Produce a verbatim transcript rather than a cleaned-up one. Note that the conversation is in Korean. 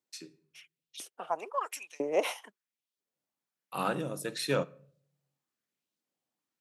혹시. 아닌 것 같은데. 아니야, 섹시야.